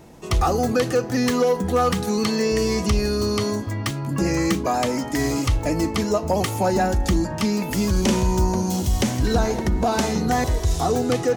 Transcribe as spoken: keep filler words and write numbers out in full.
I will make a pillar of cloud to lead you day by day, and a pillar of fire to give you light by night. I will make a